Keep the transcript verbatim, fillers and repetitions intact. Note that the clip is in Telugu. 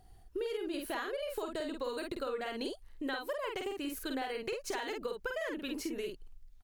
మీరు మీ ఫ్యామిలీ ఫోటోలు పోగొట్టుకోవడాన్ని నవ్వులాటగా తీసుకున్నారంటే చాలా గొప్పగా అనిపించింది.